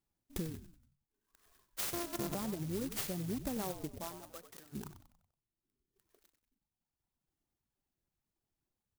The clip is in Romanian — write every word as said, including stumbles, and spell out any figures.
Ceva de mult se mută la o cucoană bătrână.